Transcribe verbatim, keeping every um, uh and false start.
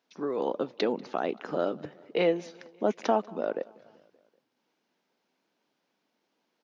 rule of Don't Fight Club is, let's talk about it.